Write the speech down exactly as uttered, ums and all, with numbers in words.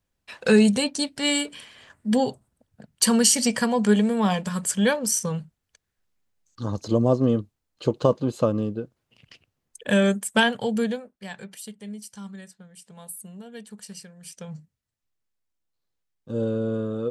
Öyle gibi bu çamaşır yıkama bölümü vardı, hatırlıyor musun? Hatırlamaz mıyım? Çok tatlı bir sahneydi. Evet, ben o bölüm yani öpüşeceklerini hiç tahmin etmemiştim aslında ve çok şaşırmıştım. Ee,